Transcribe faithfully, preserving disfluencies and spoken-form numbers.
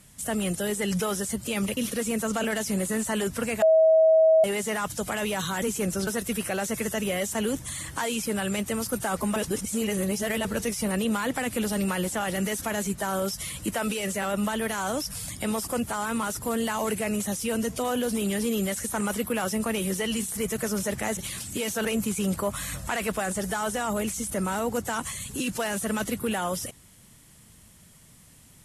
desde el dos de septiembre, mil trescientas valoraciones en salud porque debe ser apto para viajar, seiscientos lo certifica la Secretaría de Salud. Adicionalmente hemos contado con varios disponibles del Ministerio de la Protección Animal para que los animales se vayan desparasitados y también sean valorados. Hemos contado además con la organización de todos los niños y niñas que están matriculados en colegios del distrito, que son cerca de y esto el veinticinco, para que puedan ser dados debajo del sistema de Bogotá y puedan ser matriculados